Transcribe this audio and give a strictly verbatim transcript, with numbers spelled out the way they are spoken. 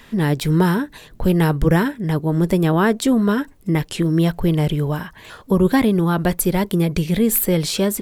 na Jumaa kwina mbura, naguo muthenya wa Juma na Kiumia kwina riũa. Ũrugarĩ ni wambatĩra nginya degrees Celsius